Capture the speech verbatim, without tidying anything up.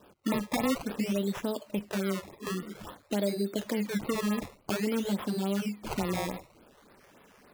Más tarde se generalizó estos parásitos concesiones, algunas las llamaban saladas.